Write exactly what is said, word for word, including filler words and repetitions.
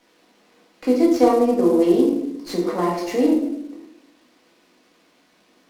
Could you tell me the way to Clark Street?